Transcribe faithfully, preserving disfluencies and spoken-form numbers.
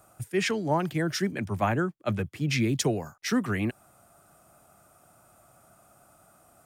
official lawn care treatment provider of the P G A Tour. TruGreen.